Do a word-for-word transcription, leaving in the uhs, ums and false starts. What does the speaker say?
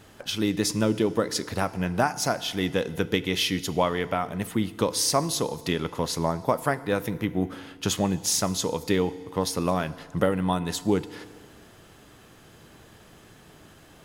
Actually, this no-deal Brexit could happen, and that's actually the, the big issue to worry about. And if we got some sort of deal across the line, quite frankly, I think people just wanted some sort of deal across the line, and bearing in mind this would